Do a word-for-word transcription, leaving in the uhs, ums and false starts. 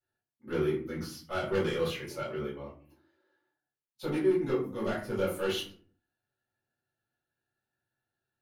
Really links uh, really illustrates that really well. So maybe we can go go back to the first